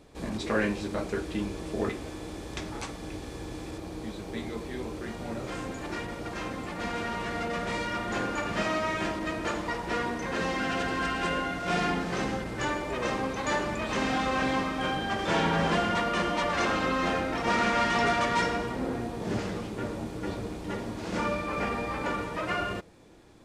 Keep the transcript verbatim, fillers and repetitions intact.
and the start engine is about thirteen forty. Use a Bingo Fuel three point oh.